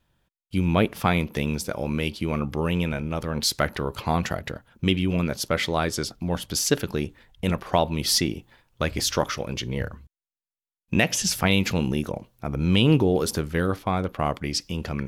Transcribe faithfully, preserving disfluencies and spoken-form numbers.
you might find things that will make you want to bring in another inspector or contractor, maybe one that specializes more specifically in a problem you see, like a structural engineer. Next is financial and legal. Now, the main goal is to verify the property's income and